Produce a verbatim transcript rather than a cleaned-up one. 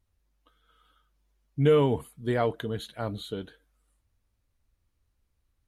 “No,” the alchemist answered.